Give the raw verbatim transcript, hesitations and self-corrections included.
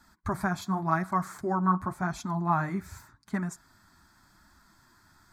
professional life, our former professional life. Kim is